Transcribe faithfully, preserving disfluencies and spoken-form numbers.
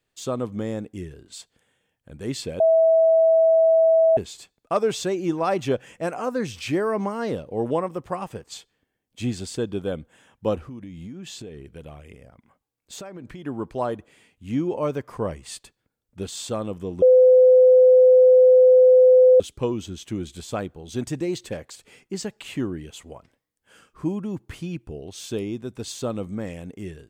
Son of Man is? And they said, others say Elijah, and others Jeremiah, or one of the prophets. Jesus said to them, but who do you say that I am? Simon Peter replied, you are the Christ, the Son of the living God. Jesus poses to his disciples in today's text is a curious one. Who do people say that the Son of Man is?